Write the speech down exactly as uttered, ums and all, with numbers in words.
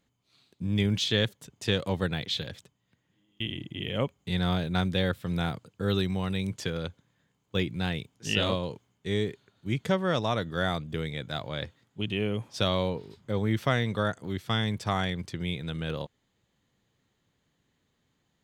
noon shift to overnight shift. Yep. You know, and I'm there from that early morning to late night. So yep. it we cover a lot of ground doing it that way. We do. So and we find gra- we find time to meet in the middle.